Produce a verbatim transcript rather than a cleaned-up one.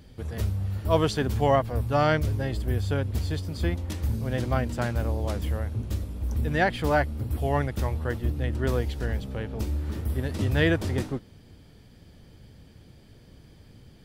Within. Obviously, to pour up a dome, it needs to be a certain consistency, and we need to maintain that all the way through. In the actual act of pouring the concrete, you need really experienced people. You need it to get good